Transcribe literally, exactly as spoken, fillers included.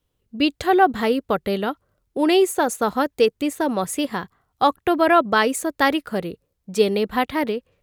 ବିଠଲ୍ଲଭାଇ ପଟେଲ ଉଣେଇଶଶହ ତେତିଶ ମସିହା ଅକ୍ଟୋବର ବାଇଶ ତାରିଖରେ ଜେନେଭାଠାରେ